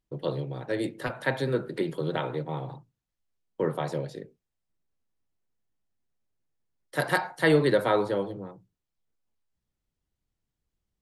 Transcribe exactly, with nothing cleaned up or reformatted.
有朋友吗？他给他他真的给朋友打过电话吗？或者发消息？他他他有给他发过消息吗？